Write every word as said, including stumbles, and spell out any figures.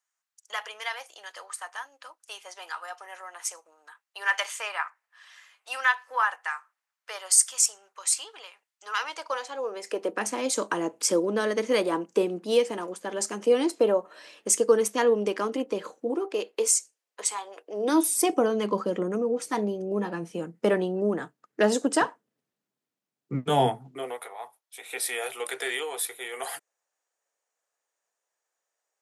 la primera vez y no te gusta tanto y dices, venga, voy a ponerlo una segunda y una tercera y una cuarta, pero es que es imposible. Normalmente con los álbumes que te pasa eso, a la segunda o la tercera ya te empiezan a gustar las canciones, pero es que con este álbum de country te juro que es, o sea, no sé por dónde cogerlo, no me gusta ninguna canción, pero ninguna. ¿Lo has escuchado? No, no, no, que va. Si es que sí, es lo que te digo, si es que yo no...